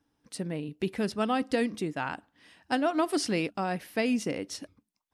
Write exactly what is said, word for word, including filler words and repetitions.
to me, because when I don't do that, and obviously I phase it,